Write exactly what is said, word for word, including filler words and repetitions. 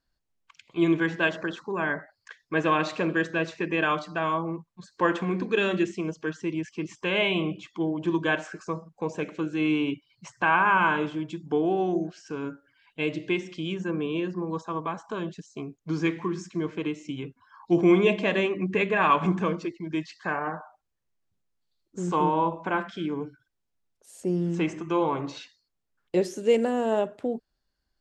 em universidade particular. Mas eu acho que a Universidade Federal te dá um, um suporte muito grande, assim, nas parcerias que eles têm, tipo, de lugares que você consegue fazer estágio, de bolsa, é, de pesquisa mesmo. Eu gostava bastante, assim, dos recursos que me oferecia. O ruim é que era integral, então eu tinha que me dedicar Uhum. só para aquilo. Você Sim. estudou onde? Eu estudei na PUC,